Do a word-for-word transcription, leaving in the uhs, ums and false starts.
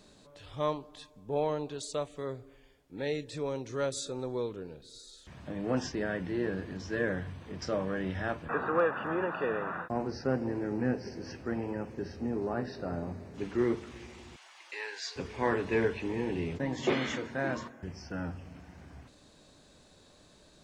Humped, born to suffer, made to undress in the wilderness. I mean, once the idea is there, it's already happened. It's a way of communicating. All of a sudden, in their midst is springing up this new lifestyle. The group is a part of their community. Things change so fast. It's, uh...